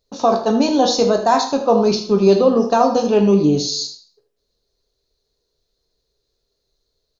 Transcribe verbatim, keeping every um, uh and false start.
fortament la seva tasca com a historiador local de Granollers.